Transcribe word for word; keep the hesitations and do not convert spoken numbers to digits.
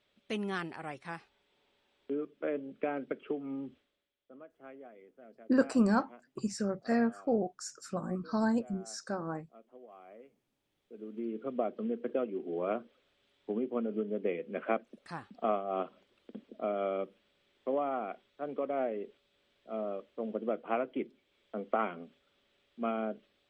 เป็นงานอะไรคะคือเป็นการประชุมสมัชชาใหญ่สหประชาชาติ Looking up, he saw a pair of hawks flying high in the sky. ถวายสดุดีพระบาทสมเด็จพระเจ้าอยู่หัวภูมิพลอดุลยเดชนะครับค่ะเอ่อเอ่อเพราะว่าท่านก็ได้เอ่อทรงปฏิบัติภารกิจต่างๆมา